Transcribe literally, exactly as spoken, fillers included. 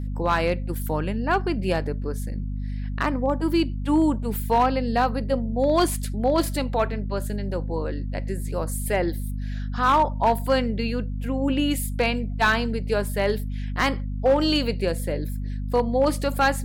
required to fall in love with the other person. And what do we do to fall in love with the most, most important person in the world? That is yourself. How often do you truly spend time with yourself and only with yourself? For most of us,